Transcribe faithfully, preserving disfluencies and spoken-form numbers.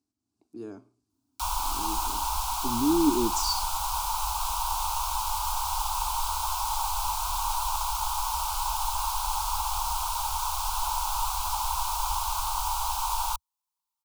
Yeah. For me, it's...